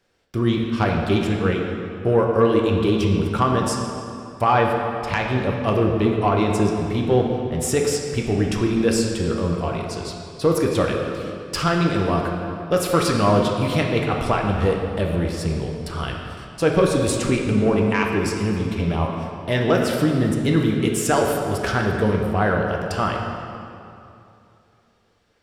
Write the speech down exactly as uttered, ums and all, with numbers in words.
three. High engagement rate. four. Early engaging with comments. five. Tagging of other big audiences and people. And six. People retweeting this to their own audiences. So let's get started. Timing and luck. Let's first acknowledge you can't make a platinum hit every single time. So I posted this tweet the morning after this interview came out, and Lex Fridman's interview itself was kind of going viral at the time.